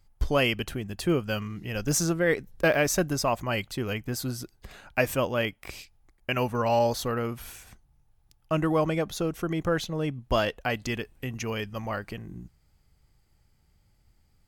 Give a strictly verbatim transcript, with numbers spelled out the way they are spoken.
play between the two of them. You know, this is a very, I said this off mic too, like this was, I felt like an overall sort of underwhelming episode for me personally, but I did enjoy the Mark and